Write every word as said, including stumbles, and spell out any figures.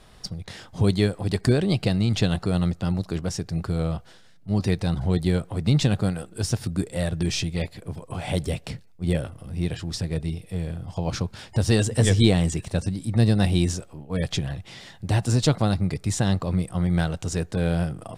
hogy, hogy a környéken nincsenek olyan, amit már múltkor is beszéltünk múlt héten, hogy, hogy nincsenek olyan összefüggő erdőségek, hegyek, ugye a híres újszegedi havasok. Tehát ez, ez hiányzik, tehát hogy így nagyon nehéz olyat csinálni. De hát azért csak van nekünk egy Tiszánk, ami, ami mellett azért